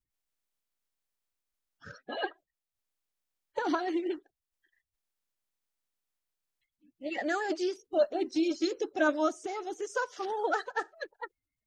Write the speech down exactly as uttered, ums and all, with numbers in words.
Ai. Não, eu dis eu digito pra você, você só fala.